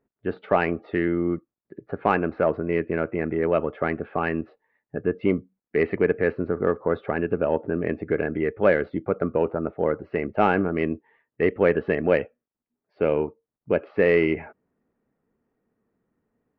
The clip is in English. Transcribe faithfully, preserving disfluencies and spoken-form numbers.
just trying to to find themselves in the you know at the N B A level, trying to find the team. Basically, the Pistons are, of course, trying to develop them into good N B A players. You put them both on the floor at the same time. I mean, they play the same way. So let's say